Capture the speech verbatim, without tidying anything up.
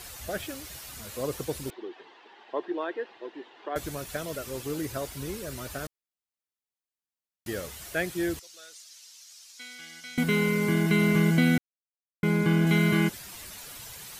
question. So ahora se puso de culo. Hope you like it. Hope you subscribe to my channel. That will really help me and my family. Thank you. God bless.